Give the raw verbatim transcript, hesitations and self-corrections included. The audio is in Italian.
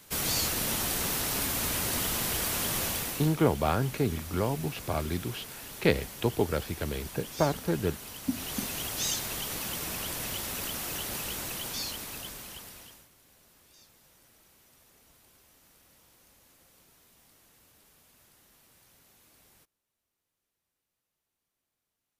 Ingloba anche il globus pallidus, che è topograficamente parte del